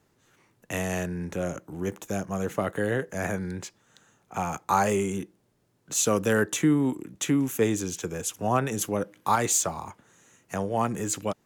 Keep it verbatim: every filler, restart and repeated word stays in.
and uh, ripped that motherfucker. And uh, I, so there are two two phases to this. One is what I saw, and one is what